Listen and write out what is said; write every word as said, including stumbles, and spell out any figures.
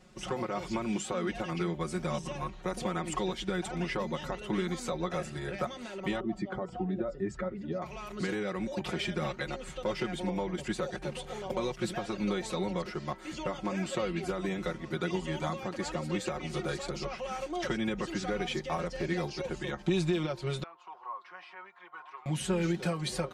რომ რაჰმან მუსაევი თანამდებობაზე დააბრუნონ. რაც მან ამ სკოლაში დაიწყო მუშაობა, ქართული ენის სწავლა გაძლიერდა. მე არ ვიცი ქართული და ეს კარგია. მე რა რომ კუთხეში დააყენა. ბავშვების მომავლისთვის აკეთებს. ყველაფრის ფასად უნდა ისწავლონ ბავშვებმა. რაჰმან მუსაევი ძალიან კარგი პედაგოგია და ამ ფაქტის გამო ის არ უნდა დაისაჯოს. ჩვენი ნებართვის გარეშე არაფერი გაუკეთებია. მუსაევი თავის